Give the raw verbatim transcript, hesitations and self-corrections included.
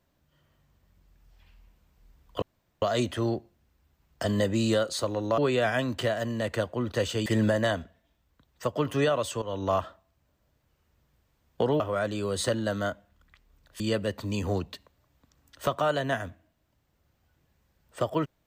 رأيت النبي صلى الله عليه وسلم عنك أنك قلت شيء في المنام، فقلت يا رسول الله صلى الله عليه وسلم في بطن هود، فقال نعم، فقلت